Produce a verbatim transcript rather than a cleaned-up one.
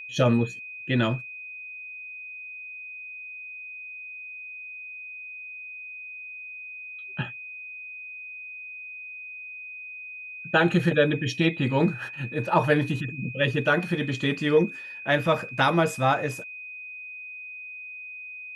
schauen muss. Genau. Danke für deine Bestätigung. Jetzt, auch wenn ich dich jetzt unterbreche, danke für die Bestätigung. Einfach, damals war es